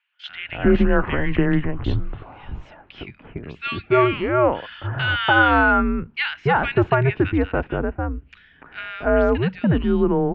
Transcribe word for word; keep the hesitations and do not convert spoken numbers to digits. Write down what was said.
Standing our friend Barry Jenkins. So cute. So, so cute. Um, yeah, so, yeah, find, so us find us at B F F dot F M. Uh, we're just gonna do a little